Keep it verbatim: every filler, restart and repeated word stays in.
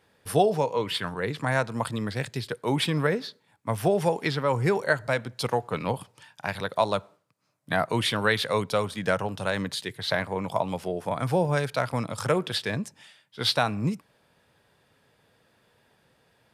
Volvo Ocean Race, maar ja, dat mag je niet meer zeggen. Het is de Ocean Race. Maar Volvo is er wel heel erg bij betrokken nog. Eigenlijk alle ja, Ocean Race auto's die daar rondrijden met stickers zijn gewoon nog allemaal Volvo. En Volvo heeft daar gewoon een grote stand. Ze staan niet